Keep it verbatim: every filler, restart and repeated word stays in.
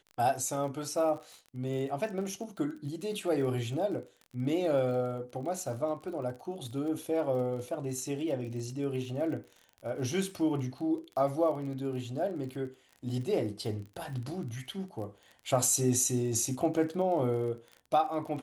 Bah, c'est un peu ça. Mais en fait, même je trouve que l'idée, tu vois, est originale. Mais euh, pour moi, ça va un peu dans la course de faire, euh, faire des séries avec des idées originales. Euh, juste pour, du coup, avoir une idée originale, mais que l'idée, elle tienne pas debout du tout, quoi. Genre, c'est, c'est, c'est complètement euh, pas incompréhensible.